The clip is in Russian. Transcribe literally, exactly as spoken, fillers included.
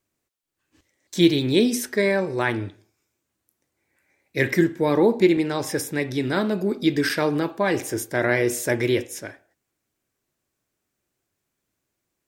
Киренейская лань. Эркюль Пуаро переминался с ноги на ногу и дышал на пальцы, стараясь согреться.